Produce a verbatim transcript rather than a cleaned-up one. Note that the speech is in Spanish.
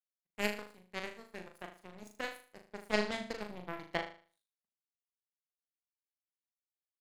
de los intereses de los accionistas, especialmente los minoritarios.